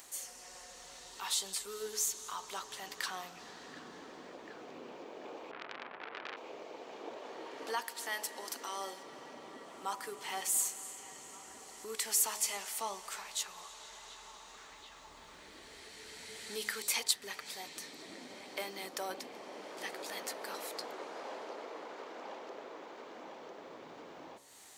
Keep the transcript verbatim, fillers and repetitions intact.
Ashen's rules are block plant crime. Black plant ort al, maku pes, uto sater fall cracho. Niku tech black plant, ene dod black plant goft.